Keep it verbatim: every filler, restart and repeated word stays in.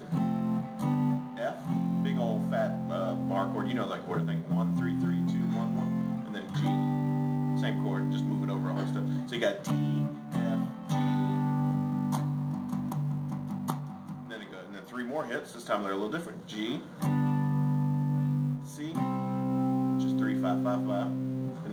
F, big old fat uh, bar chord. You know that chord thing, one, three, three, two, one, one, and then G, same chord, just move it over a whole step. So you got D, F, G, and then it goes, and then three more hits. This time they're a little different. G, C, which is three, five, five, five.